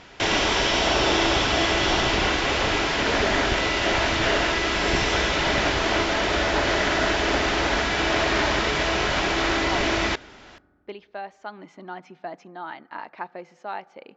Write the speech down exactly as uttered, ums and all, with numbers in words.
Billy first sung this in nineteen thirty-nine at a Cafe Society,